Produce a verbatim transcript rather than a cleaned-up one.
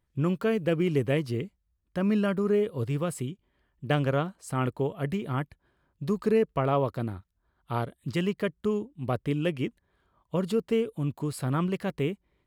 ᱱᱚᱝᱠᱟᱭ ᱫᱟᱹᱵᱤ ᱞᱮᱫᱟᱭ ᱡᱮ ᱛᱟᱢᱤᱞᱱᱟᱲᱩ ᱨᱮ ᱚᱫᱷᱤᱵᱟᱥᱤ ᱰᱟᱝᱨᱟ ᱥᱟᱸᱲ ᱠᱚ ᱟᱹᱰᱤ ᱟᱸᱴ ᱫᱩᱠᱨᱮ ᱯᱟᱲᱟᱣ ᱟᱠᱟᱱᱟ ᱟᱨ ᱡᱟᱞᱞᱤᱠᱟᱴᱴᱩ ᱵᱟᱹᱛᱤᱞ ᱞᱟᱹᱜᱤᱫ ᱚᱨᱡᱚᱛᱮ ᱩᱱᱠᱩ ᱥᱟᱱᱟᱢ ᱞᱮᱠᱟᱛᱮ